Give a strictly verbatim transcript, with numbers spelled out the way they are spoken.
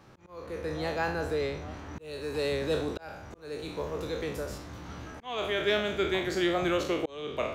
como que tenía ganas de, de, de, de debutar con el equipo. ¿O tú qué piensas? No, definitivamente tiene que ser Johan Orozco el jugador del partido.